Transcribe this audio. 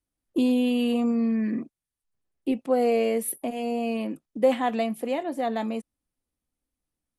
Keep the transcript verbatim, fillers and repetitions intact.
y, mm, y pues eh, dejarla enfriar, o sea, la mezcla